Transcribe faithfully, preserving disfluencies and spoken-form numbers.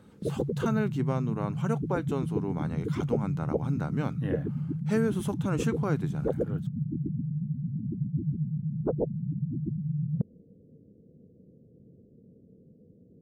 석탄을 기반으로 한 화력발전소로 만약에 가동한다라고 한다면 예. 해외에서 석탄을 싣고 와야 되잖아요. 그렇죠.